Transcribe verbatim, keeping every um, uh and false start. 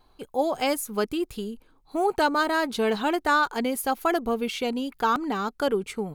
OS વતીથી હું તમારા ઝળહળતા અને સફળ ભવિષ્યની કામના કરું છું.